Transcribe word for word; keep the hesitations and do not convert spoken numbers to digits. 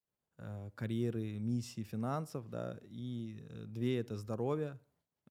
э, карьеры, миссии, финансов, да, и две — это здоровье,